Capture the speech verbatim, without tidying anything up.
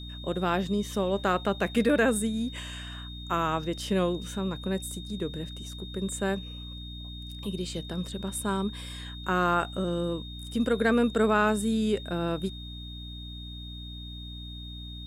odvážný solo táta taky dorazí a většinou se nakonec cítí dobře v té skupince, i když je tam třeba sám. A uh, tím programem provází uh,